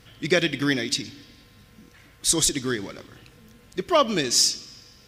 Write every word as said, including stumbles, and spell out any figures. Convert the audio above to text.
You got a degree in I T, associate degree or whatever. The problem is,